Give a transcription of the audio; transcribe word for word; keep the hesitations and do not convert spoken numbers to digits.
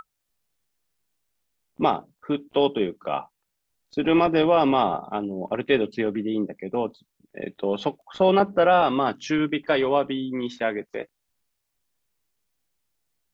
まあ、沸騰というか、するまでは、まあ、あの、ある程度強火でいいんだけど、えっと、そ、そうなったら、まあ、中火か弱火にしてあげて、